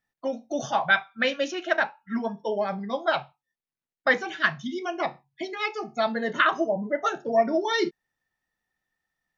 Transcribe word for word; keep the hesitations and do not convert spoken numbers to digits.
กูกูขอแบบไม่ไม่ใช่แค่แบบรวมตัวมึงต้องแบบไปสถานที่ที่มันแบบให้น่าจดจำไปเลยพาผัวมึงไปเปิดตัวด้วย